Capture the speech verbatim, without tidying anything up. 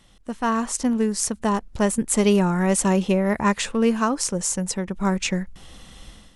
The fast and loose of that pleasant city are, as I hear, actually houseless since her departure.